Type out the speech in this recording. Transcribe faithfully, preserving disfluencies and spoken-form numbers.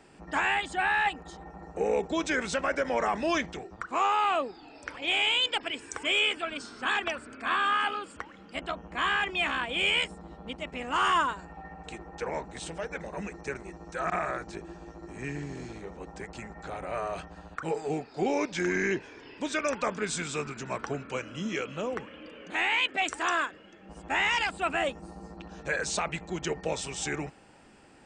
Tem, gente! Ô, Cudir, você vai demorar muito? Vou! Ainda preciso lixar meus calos, retocar minha raiz, me depilar. Que droga, isso vai demorar uma eternidade. Ih, eu vou ter que encarar. Ô, ô Cudir, você não tá precisando de uma companhia, não? Bem pensar! Espera a sua vez! É, sabe, Cudir, eu posso ser um